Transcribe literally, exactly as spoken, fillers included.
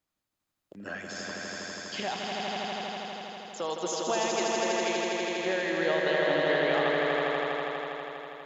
Nice. Yeah. So the swag is very, very real there and very